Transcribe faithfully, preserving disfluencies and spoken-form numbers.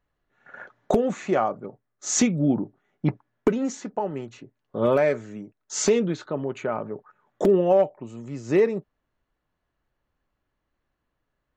confiável, seguro e principalmente leve, sendo escamoteável, com óculos, viseira